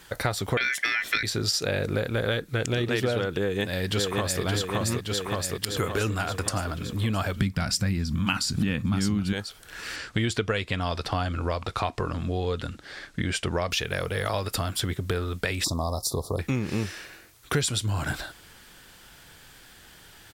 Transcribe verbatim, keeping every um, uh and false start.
at Castle Court faces uh, la- la- la- la- ladies well, well yeah, yeah. Uh, just yeah, crossed yeah, it just yeah, crossed yeah, it just yeah, crossed yeah, it just we were building that at the time, and you know how big that estate is. Massive, yeah, massive, huge, massive. Yeah. We used to break in all the time and rob the copper and wood, and we used to rob shit out there all the time so we could build a base and all that stuff, right? Mm-mm. Christmas morning,